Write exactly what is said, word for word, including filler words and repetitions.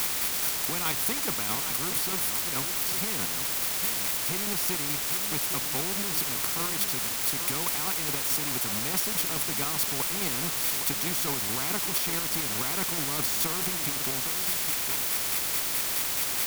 When I think about groups of, you know, ten hitting the city with a boldness and a courage to, to go out into that city with a message of the gospel and to do so with radical charity and radical love, serving people,